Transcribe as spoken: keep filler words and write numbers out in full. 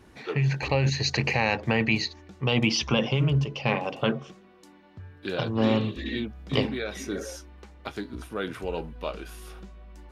Who's the closest to Cad? Maybe maybe split him into Cad, hope. Yeah, and then U- U- yeah. U B S is, I think, it's range one on both.